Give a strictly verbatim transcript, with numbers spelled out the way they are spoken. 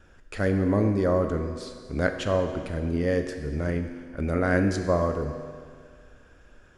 came among the Ardens, and that child became the heir to the name and the lands of Arden.